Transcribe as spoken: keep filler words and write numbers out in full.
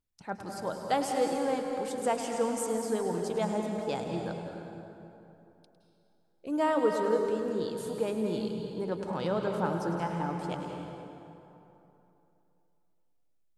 还不错，但是因为不是在市中心，所以我们这边还挺便宜的。应该我觉得比你付给你那个朋友的房租应该还要便宜。